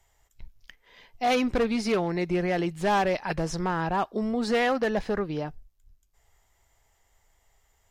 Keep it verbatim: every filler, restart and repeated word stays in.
È in previsione di realizzare ad Asmara un museo della ferrovia.